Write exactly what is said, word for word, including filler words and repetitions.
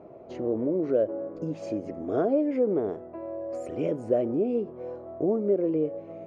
чего мужа и седьмая жена, вслед за ней умерли